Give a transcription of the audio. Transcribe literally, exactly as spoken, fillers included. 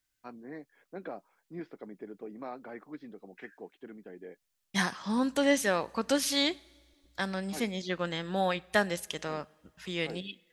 あね、なんかニュースとか見てると今外国人とかも結構来てるみたいで。いや、本当ですよ。今年、あの、はい、にせんにじゅうごねんも行ったんですけはい、ど、冬はい、に。